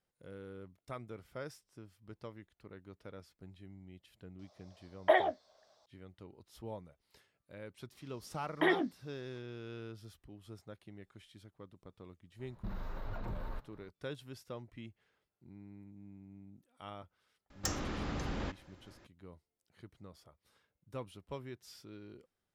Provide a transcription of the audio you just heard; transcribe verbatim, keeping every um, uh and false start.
Thunderfest w Bytowi, którego teraz będziemy mieć w ten weekend dziewiątą, dziewiątą odsłonę. Przed chwilą Sarmat, zespół ze znakiem jakości Zakładu Patologii Dźwięku, który też wystąpi, a mieliśmy czeskiego Hypnosa. Dobrze, powiedz